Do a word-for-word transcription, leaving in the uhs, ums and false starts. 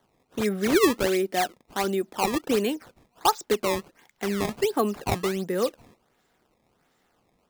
He reiterated how new polyclinics, hospitals, and nursing homes are being built.